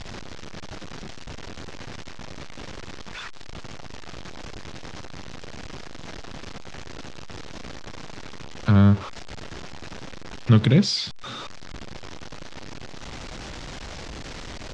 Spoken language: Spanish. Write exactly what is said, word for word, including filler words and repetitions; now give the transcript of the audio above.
Ah, ¿no crees?